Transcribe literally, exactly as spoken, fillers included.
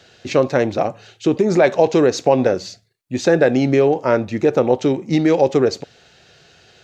times are. So things like autoresponders. You send an email and you get an auto email autoresponder.